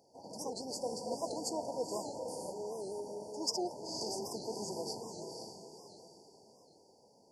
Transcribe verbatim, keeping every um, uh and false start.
Słuchaj, gdzie mieszkaliśmy? No potrąciła kobieta. Wiesz co? Jestem podróżować.